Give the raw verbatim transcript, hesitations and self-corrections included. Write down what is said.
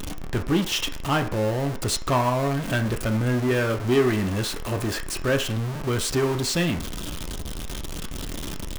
The breached eyeball, the scar, and the familiar weariness of his expression were still the same.